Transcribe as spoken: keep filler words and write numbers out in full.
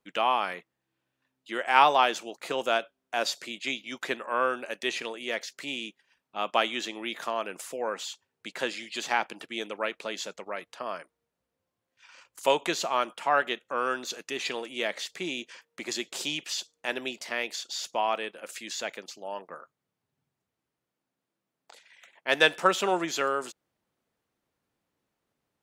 you die, your allies will kill that S P G. You can earn additional E X P uh, by using recon and force because you just happen to be in the right place at the right time. Focus on target earns additional E X P because it keeps enemy tanks spotted a few seconds longer. And then personal reserves.